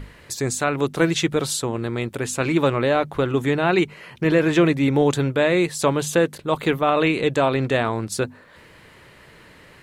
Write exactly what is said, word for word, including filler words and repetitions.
messo in salvo tredici persone mentre salivano le acque alluvionali nelle regioni di Moreton Bay, Somerset, Lockyer Valley e Darling Downs.